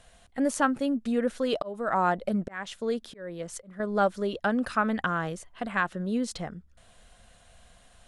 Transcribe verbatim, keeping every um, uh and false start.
and the something beautifully overawed and bashfully curious in her lovely, uncommon eyes had half amused him.